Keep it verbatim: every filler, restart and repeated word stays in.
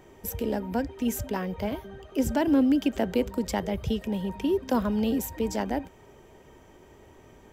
इसके लगभग तीस प्लांट हैं। इस बार मम्मी की तबीयत कुछ ज़्यादा ठीक नहीं थी तो हमने इस पे ज़्यादा